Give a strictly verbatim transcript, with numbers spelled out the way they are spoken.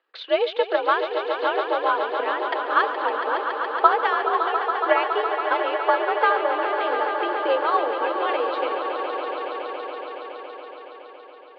શ્રેષ્ઠ પ્રવાસ સ્થળ હોવા ઉપરાંત આ સ્થળમાં પદ આરોહણ, ટ્રેકિંગ અને પર્વતારોહણને લગતી સેવાઓ પણ મળે છે.